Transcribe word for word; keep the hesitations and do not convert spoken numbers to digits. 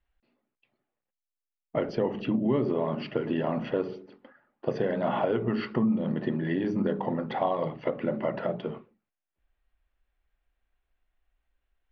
Als er auf die Uhr sah, stellte Jan fest, dass er eine halbe Stunde mit dem Lesen der Kommentare verplempert hatte.